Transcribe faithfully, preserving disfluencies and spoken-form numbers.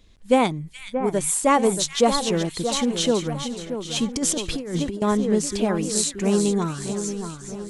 Then, with a savage gesture at the two children, she disappeared beyond Miss Terry's straining eyes.